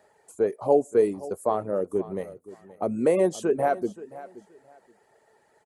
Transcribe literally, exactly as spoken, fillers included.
whole phase to find her a good man. A man shouldn't have to